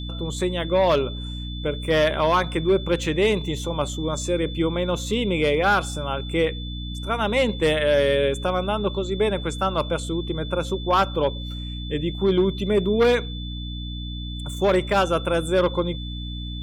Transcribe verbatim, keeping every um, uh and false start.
un segnagol, perché ho anche due precedenti insomma su una serie più o meno simile. L'Arsenal, che stranamente eh, stava andando così bene quest'anno, ha perso le ultime tre su quattro e di cui le ultime due fuori casa tre a zero con i